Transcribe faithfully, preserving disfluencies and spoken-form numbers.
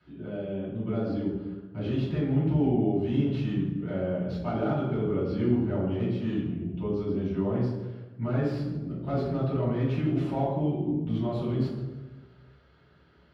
é, no Brasil. A gente tem muito ouvinte é, espalhado pelo Brasil, realmente, em todas as regiões, mas quase que naturalmente o foco dos nossos ouvintes